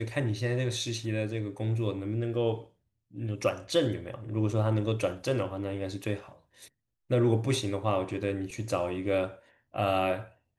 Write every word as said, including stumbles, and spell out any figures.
就看你现在这个实习的这个工作能不能够嗯转正有没有？如果说他能够转正的话，那应该是最好的。那如果不行的话，我觉得你去找一个呃